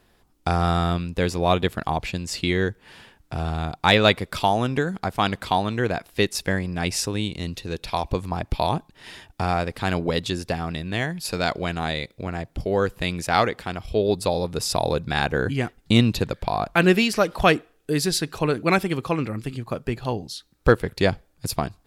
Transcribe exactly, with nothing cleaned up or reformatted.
Um, there's a lot of different options here. Uh, I like a colander. I find a colander that fits very nicely into the top of my pot. Uh, that kind of wedges down in there, so that when I when I pour things out, it kind of holds all of the solid matter yeah. into the pot. And are these like quite? Is this a colander? When I think of a colander, I'm thinking of quite big holes. Perfect. Yeah, that's fine.